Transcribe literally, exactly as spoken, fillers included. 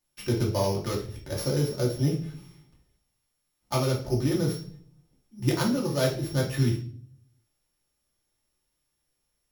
Städtebau deutlich besser ist als nicht. Aber das Problem ist, die andere Seite ist natürlich